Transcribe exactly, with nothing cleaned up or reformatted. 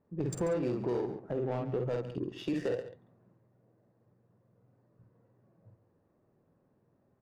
"Before you go, I want to hug you," she said.